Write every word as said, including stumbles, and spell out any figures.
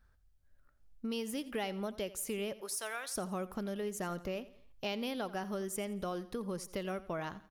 magic গ্ৰাম্য টেক্সিৰে ওচৰৰ চহৰখনলৈ যাওঁতে এনে লগা হল যেন দলটো হোষ্টেলৰ পৰা